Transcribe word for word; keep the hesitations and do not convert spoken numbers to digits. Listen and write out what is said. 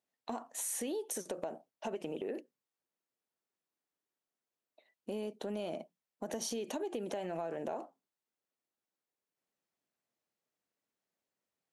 あ、スイーツとか食べてみる？えーとね、私食べてみたいのがあるんだ。